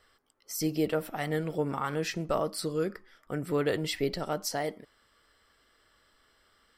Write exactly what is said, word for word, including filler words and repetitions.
Sie geht auf einen romanischen Bau zurück und wurde in späterer Zeit